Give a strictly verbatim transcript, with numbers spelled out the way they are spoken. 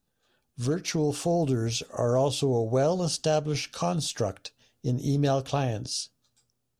Virtual folders are also a well-established construct in email clients.